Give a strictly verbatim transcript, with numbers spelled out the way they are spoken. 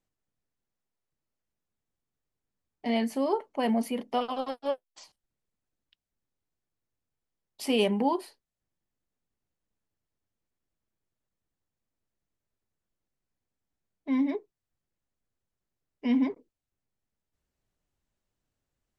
En el sur podemos ir todos, sí, en bus. Ujú, ujú.